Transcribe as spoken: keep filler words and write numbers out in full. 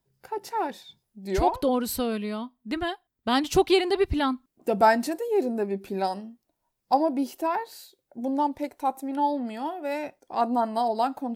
kaçar diyor. Çok doğru söylüyor, değil mi? Bence çok yerinde bir plan. Ya bence de yerinde bir plan. Ama Bihter bundan pek tatmin olmuyor ve Adnan'la olan